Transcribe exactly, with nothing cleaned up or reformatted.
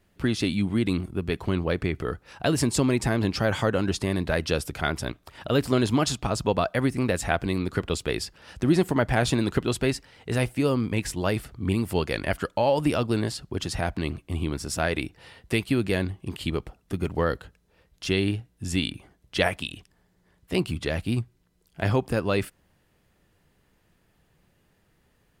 appreciate you reading the Bitcoin white paper. I listened so many times and tried hard to understand and digest the content. I like to learn as much as possible about everything that's happening in the crypto space. The reason for my passion in the crypto space is I feel it makes life meaningful again after all the ugliness which is happening in human society. Thank you again and keep up the good work. J Z, Jackie. Thank you, Jackie. I hope that life